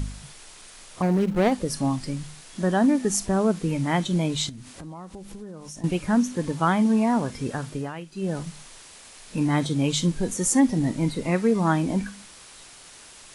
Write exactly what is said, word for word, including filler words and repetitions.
Only breath is wanting, but under the spell of the imagination, the marble thrills and becomes the divine reality of the ideal. Imagination puts a sentiment into every line and